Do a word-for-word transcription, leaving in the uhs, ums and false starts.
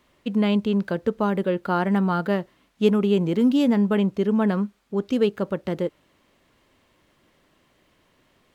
Covid பத்தொன்பது கட்டுப்பாடுகள் காரணமாக என்னுடைய நெருங்கிய நண்பனின் திருமணம் ஒத்திவைக்கப்பட்டது.